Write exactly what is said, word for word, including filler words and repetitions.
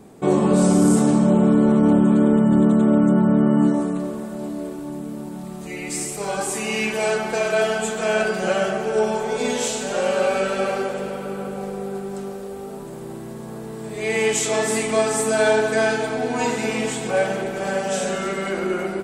És az igaz lelket újítsd meg.